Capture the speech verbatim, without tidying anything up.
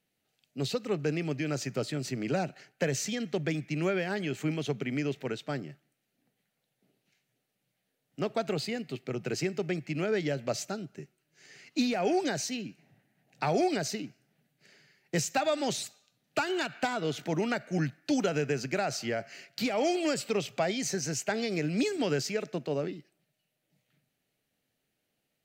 Nosotros venimos de una situación similar. trescientos veintinueve años fuimos oprimidos por España. No cuatrocientos, pero trescientos veintinueve ya es bastante. Y aún así, aún así, estábamos tan atados por una cultura de desgracia que aún nuestros países están en el mismo desierto todavía.